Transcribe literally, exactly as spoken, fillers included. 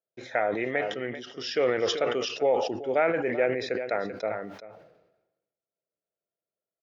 I radicali mettono in discussione lo status quo culturale degli anni settanta.